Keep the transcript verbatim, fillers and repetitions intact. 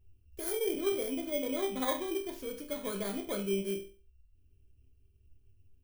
తూనూరు రెండు వేలలో భౌగోళిక సూచిక హోదాను పొందింది.